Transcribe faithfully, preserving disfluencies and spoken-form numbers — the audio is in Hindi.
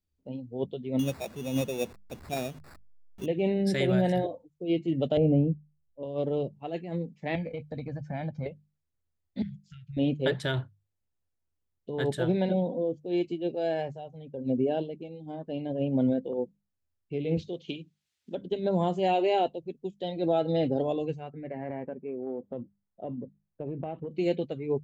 कहीं हो तो जीवन में साथी बने तो वो अच्छा है। लेकिन सही कभी बात मैंने है। उसको ये चीज़ बताई नहीं। और हालांकि हम फ्रेंड, एक तरीके से फ्रेंड थे, साथ में ही थे। अच्छा। तो अच्छा। कभी मैंने उसको ये चीज़ों का एहसास नहीं करने दिया, लेकिन हाँ कहीं ना कहीं मन में तो फीलिंग्स तो थी। बट जब मैं वहां से आ गया तो फिर कुछ टाइम के बाद में घर वालों के साथ में रह रह करके वो सब, अब कभी बात होती है तो तभी वो